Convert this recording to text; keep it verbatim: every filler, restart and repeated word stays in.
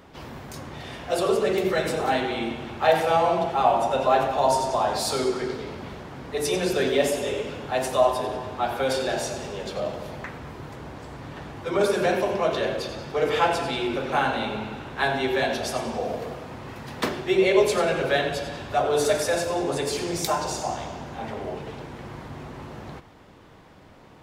As well as making friends in I B, I found out that life passes by so quickly. It seemed as though yesterday I'd started my first lesson in year twelve. The most eventful project would have had to be the planning and the event of some form. Being able to run an event that was successful was extremely satisfying and rewarding.